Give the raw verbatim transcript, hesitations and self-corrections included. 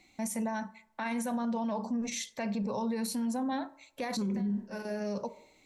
Mesela aynı zamanda onu okumuş da gibi oluyorsunuz ama Hı hı. gerçekten e,